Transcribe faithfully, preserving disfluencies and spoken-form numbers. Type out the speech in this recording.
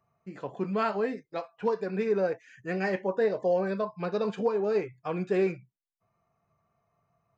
ขอบคุณมากเว้ยเราช่วยเต็มที่เลยยังไงโปเต้กับโฟมันก็ต้องมันก็ต้องช่วยเว้ยเอาจริงๆ